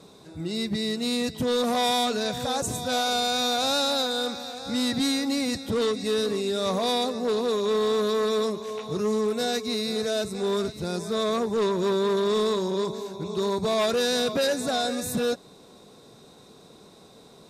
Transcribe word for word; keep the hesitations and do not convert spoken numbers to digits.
میبینی تو حال خستم، میبینی تو گریه ها و رو نگیر از مرتضی و دوباره بزن